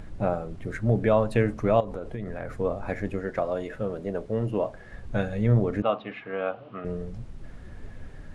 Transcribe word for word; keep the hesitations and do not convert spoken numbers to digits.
呃，就是目标，其实主要的对你来说还是就是找到一份稳定的工作，呃，因为我知道其实，嗯，